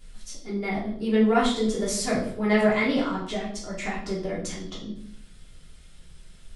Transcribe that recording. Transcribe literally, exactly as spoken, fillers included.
and Ned even rushed into the surf whenever any object attracted their attention.